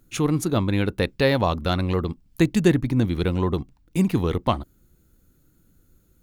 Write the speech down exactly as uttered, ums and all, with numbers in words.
Insurance കമ്പനിയുടെ തെറ്റായ വാഗ്ദാനങ്ങളോടും തെറ്റിദ്ധരിപ്പിക്കുന്ന വിവരങ്ങളോടും എനിക്ക് വെറുപ്പാണ്.